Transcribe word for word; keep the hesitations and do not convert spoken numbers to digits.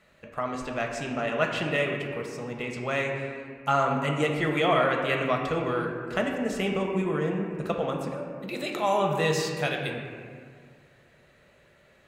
I promised a vaccine by election day, which of course is only days away, um, and yet here we are at the end of October, kind of in the same boat we were in a couple months ago. Do you think all of this kind of, in,